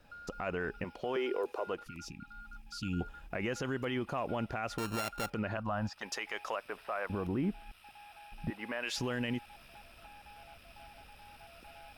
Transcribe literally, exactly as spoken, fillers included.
either employee or public facing. So I guess everybody who caught one Password wrapped up in the headlines can take a collective sigh of relief. Did you manage to learn anything?